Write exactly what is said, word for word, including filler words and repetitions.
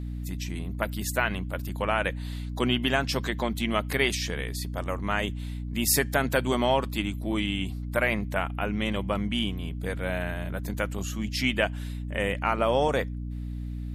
in Pakistan in particolare, con il bilancio che continua a crescere. Si parla ormai di settantadue morti, di cui trenta almeno bambini, per eh, l'attentato suicida eh, a Lahore.